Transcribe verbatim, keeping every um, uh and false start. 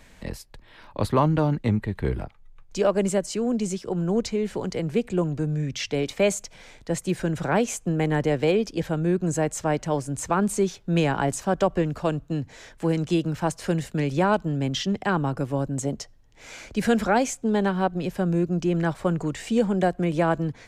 ist. Aus London Imke Köhler. Die Organisation, die sich um Nothilfe und Entwicklung bemüht, stellt fest, dass die fünf reichsten Männer der Welt ihr Vermögen seit zweitausendzwanzig mehr als verdoppeln konnten, wohingegen fast fünf Milliarden Menschen ärmer geworden sind. Die fünf reichsten Männer haben ihr Vermögen demnach von gut vierhundert Milliarden